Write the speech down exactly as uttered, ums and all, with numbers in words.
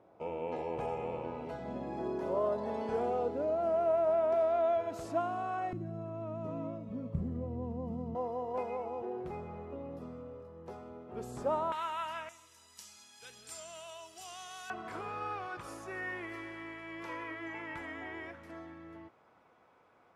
On the other side of the cross, the side that no one could see,